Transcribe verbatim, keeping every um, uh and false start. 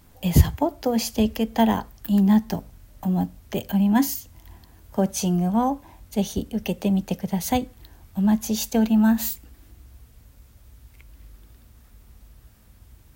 サポートをしていけたらいいなと思っております。コーチングをぜひ受けてみてください。お待ちしております。